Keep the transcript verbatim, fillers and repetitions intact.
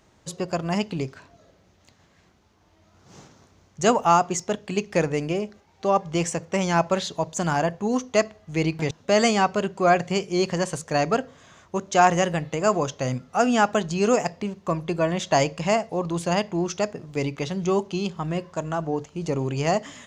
उस पर करना है क्लिक। जब आप इस पर क्लिक कर देंगे तो आप देख सकते हैं यहाँ पर ऑप्शन आ रहा है टू स्टेप वेरिफिकेशन। पहले यहाँ पर रिक्वायर्ड थे एक हज़ार सब्सक्राइबर और चार हज़ार घंटे का वॉच टाइम। अब यहाँ पर zero active community guideline strike है और दूसरा है टू स्टेप वेरिफिकेशन, जो कि हमें करना बहुत ही ज़रूरी है।